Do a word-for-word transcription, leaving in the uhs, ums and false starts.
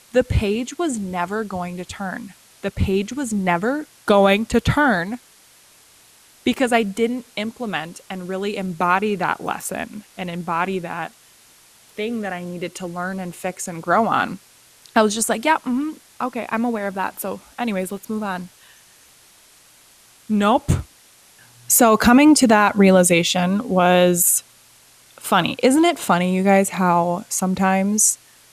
The page was never going to turn. The page was never going to turn because I didn't implement and really embody that lesson and embody that thing that I needed to learn and fix and grow on. I was just like, yeah, mm-hmm, okay, I'm aware of that. So anyways, let's move on. Nope. So coming to that realization was funny. Isn't it funny, you guys, how sometimes